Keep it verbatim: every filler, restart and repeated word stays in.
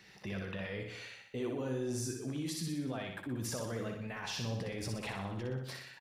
the other day. It was, we used to do like, we would celebrate like national days on the calendar.